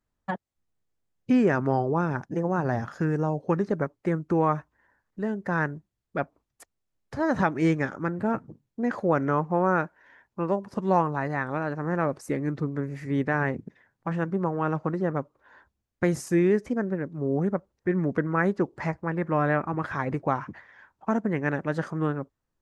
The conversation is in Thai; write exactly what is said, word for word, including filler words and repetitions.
พี่อะมองว่าเรียกว่าอะไรอะคือเราควรที่จะแบบเตรียมตัวเรื่องการแบบถ้าจะทำเองอะมันก็ไม่ควรเนาะเพราะว่าเราต้องทดลองหลายอย่างแล้วอาจจะทำให้เราแบบเสียเงินทุนไปฟรีๆได้เพราะฉะนั้นพี่มองว่าเราควรที่จะแบบไปซื้อที่มันเป็นแบบหมูที่แบบเป็นหมูเป็นไม้จุกแพ็คมาเรียบร้อยแล้วเอามาขายดีกว่าเพราะถ้าเป็นอย่างนั้นอะเราจะคำนวณแบบ